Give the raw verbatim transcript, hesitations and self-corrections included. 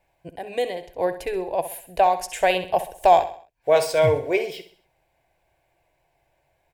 a minute or two of Dog's train of thought. Well, so we